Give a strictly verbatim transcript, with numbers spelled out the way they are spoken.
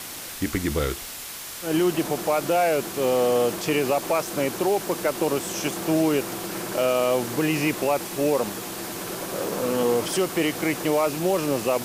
и погибают. Люди попадают э, через опасные тропы, которые существуют э, вблизи платформ. Э, все перекрыть невозможно.